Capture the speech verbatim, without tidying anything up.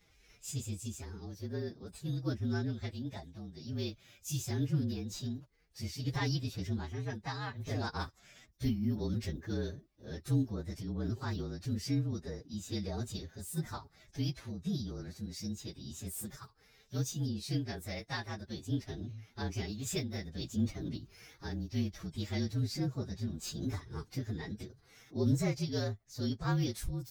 谢谢季翔，我觉得我听的过程当中还挺感动的，因为季翔这么年轻，只是一个大一的学生，马上上大二，是吧？啊，对于我们整个呃中国的这个文化有了这么深入的一些了解和思考，对于土地有了这么深切的一些思考。尤其你生长在大大的北京城啊，这样一个现代的北京城里啊，你对土地还有这么深厚的这种情感啊，这很难得。我们在这个所谓八月初